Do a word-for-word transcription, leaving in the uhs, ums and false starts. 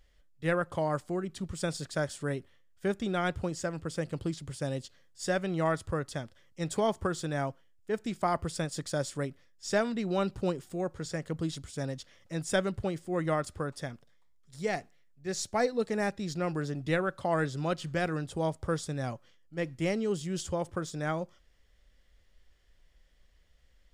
Derek Carr, forty-two percent success rate, fifty-nine point seven percent completion percentage, seven yards per attempt. In twelve personnel, fifty-five percent success rate, seventy-one point four percent completion percentage, and seven point four yards per attempt. Yet, despite looking at these numbers and Derek Carr is much better in twelve personnel, McDaniels used twelve personnel